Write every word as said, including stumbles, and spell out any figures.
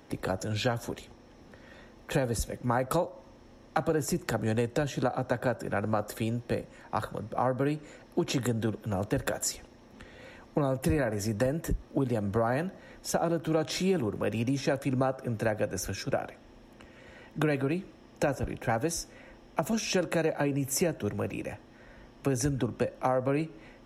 picat în jafuri. Travis McMichael a părăsit camioneta și l-a atacat înarmat fiind pe Ahmaud Arbery, ucigându-l în altercație. Un al treilea rezident, William Bryan, s-a alăturat și el urmăririi și a filmat întreaga desfășurare. Gregory, tatăl lui Travis, a fost cel care a inițiat urmărirea. Văzându-l pe Arbery,